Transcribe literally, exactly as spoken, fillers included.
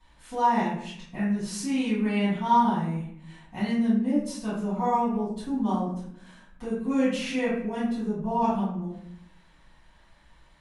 flashed, and the sea ran high, and in the midst of the horrible tumult, the good ship went to the bottom.